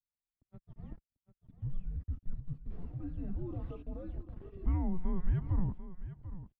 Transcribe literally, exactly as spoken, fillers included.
Bro, no, me, bro, no, me, bro.